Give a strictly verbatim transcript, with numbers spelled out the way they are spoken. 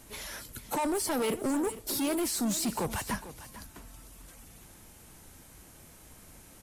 ¿Cómo saber uno quién es un psicópata?